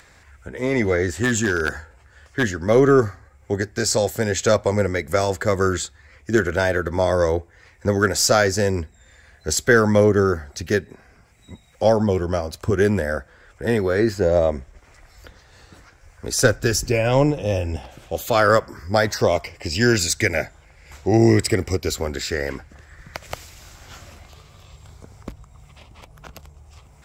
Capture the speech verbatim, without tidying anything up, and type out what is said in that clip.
But anyways, here's your here's your motor. We'll get this all finished up. I'm going to make valve covers either tonight or tomorrow, and then we're going to size in a spare motor to get our motor mounts put in there. But anyways, um, let me set this down and I'll fire up my truck, because yours is going to, ooh, it's going to put this one to shame.